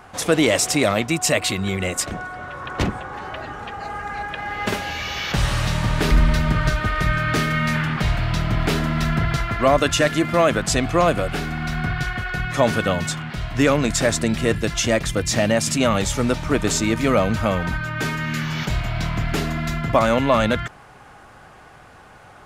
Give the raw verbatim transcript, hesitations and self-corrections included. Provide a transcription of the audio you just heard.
for the S T I detection unit. Rather check your privates in private? Confidant, the only testing kit that checks for ten S T Is from the privacy of your own home. Buy online at